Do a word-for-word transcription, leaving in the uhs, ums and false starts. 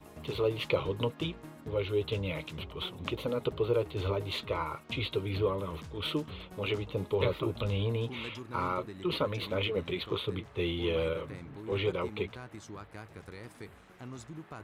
z hľadiska hodnoty uvažujete nejakým spôsobom. Keď sa na to pozeráte z hľadiska čisto vizuálneho vkusu, môže byť ten pohľad úplne iný a tu sa my snažíme prispôsobiť tej požiadavke